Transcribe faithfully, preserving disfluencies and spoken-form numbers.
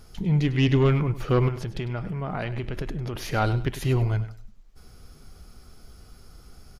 Individuen und Firmen sind demnach immer eingebettet in sozialen Beziehungen.